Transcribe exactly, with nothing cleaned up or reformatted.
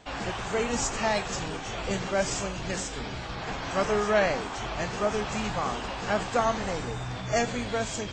the greatest tag team in wrestling history. Brother Ray and Brother Devon have dominated every wrestling